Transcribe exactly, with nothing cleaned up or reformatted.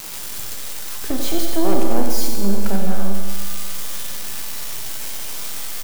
Включи сто двадцать седьмой канал.